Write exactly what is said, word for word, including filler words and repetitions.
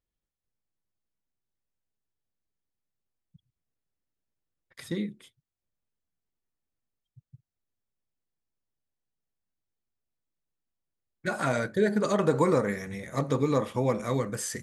كثير. لا كده كده أردا جولر، يعني أردا جولر هو الأول، بس